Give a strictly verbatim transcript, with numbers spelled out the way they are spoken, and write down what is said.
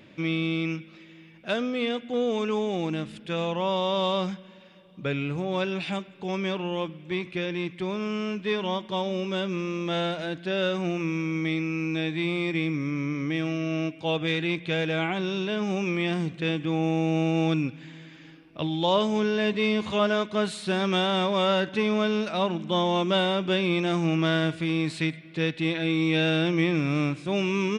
أم يقولون افتراه بل هو الحق من ربك لتنذر قوما ما أتاهم من نذير من قبلك لعلهم يهتدون الله الذي خلق السماوات والأرض وما بينهما في ستة أيام ثم